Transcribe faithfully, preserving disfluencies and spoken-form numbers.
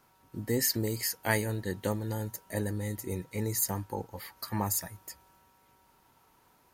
This makes iron the dominant element in any sample of kamacite.